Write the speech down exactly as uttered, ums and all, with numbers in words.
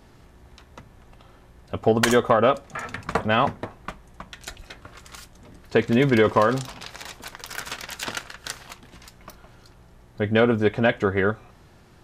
I pull the video card up and out. Take the new video card. Make note of the connector here.